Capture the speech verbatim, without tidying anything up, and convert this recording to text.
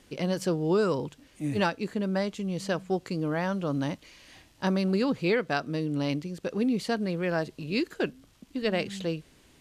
and it's a world. Yeah. You know, you can imagine yourself walking around on that. I mean, we all hear about moon landings, but when you suddenly realise you could, you could actually